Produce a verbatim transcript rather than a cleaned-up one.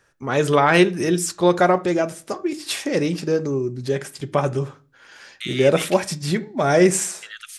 Mas lá ele- eles colocaram uma pegada totalmente diferente, né, do, do Jack Stripador. Ele era Ele, forte demais.